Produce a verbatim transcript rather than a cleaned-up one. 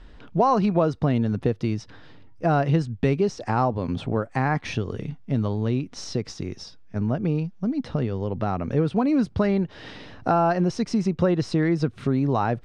while he was playing in the fifties, uh, his biggest albums were actually in the late sixties. And let me let me tell you a little about him. It was when he was playing uh, in the sixties. He played a series of free live